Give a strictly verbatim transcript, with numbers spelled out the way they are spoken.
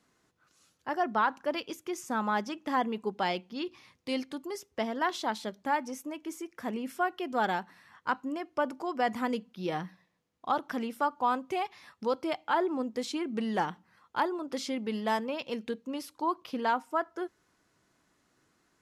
अगर बात करें इसके सामाजिक धार्मिक उपाय की, तो इल्तुतमिश पहला शासक था जिसने किसी खलीफा के द्वारा अपने पद को वैधानिक किया। और खलीफा कौन थे? वो थे अल मुंतशिर बिल्ला। अल मुंतशिर बिल्ला ने इल्तुतमिश को खिलाफत